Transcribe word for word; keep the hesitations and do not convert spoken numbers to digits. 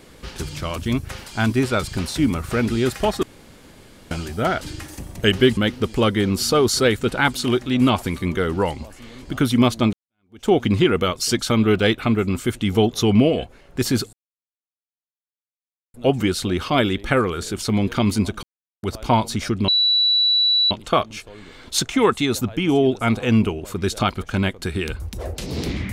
of charging and is as consumer friendly as possible. Only that, a big make the plug-in so safe that absolutely nothing can go wrong. Because you must understand, we're talking here about six hundred, eight hundred fifty volts or more. This is obviously highly perilous if someone comes into contact with parts he should not, not touch. Security is the be-all and end-all for this type of connector here.